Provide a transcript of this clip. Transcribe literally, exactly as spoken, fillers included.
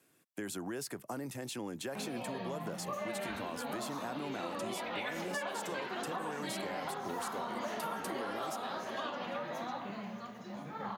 There's a risk of unintentional injection into a blood vessel, which can cause vision abnormalities, blindness, stroke, temporary scabs, or scarring. Talk to your